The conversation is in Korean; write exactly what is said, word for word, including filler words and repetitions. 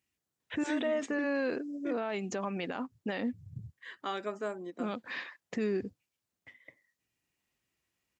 드레드가 인정합니다. 네. 아, 감사합니다. 어, 드